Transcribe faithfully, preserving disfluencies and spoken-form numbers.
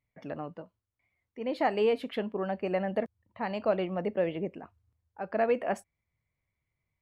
वाटलं नव्हतं. तिने शालेय शिक्षण पूर्ण केल्यानंतर ठाणे कॉलेजमध्ये प्रवेश घेतला. अकरावीत अस